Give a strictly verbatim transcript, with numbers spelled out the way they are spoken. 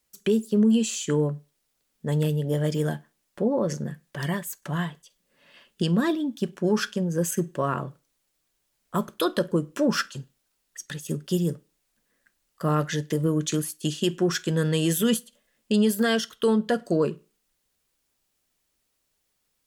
спеть ему еще. Но няня говорила: поздно, пора спать. И маленький Пушкин засыпал. «А кто такой Пушкин?» – спросил Кирилл. «Как же ты выучил стихи Пушкина наизусть и не знаешь, кто он такой?»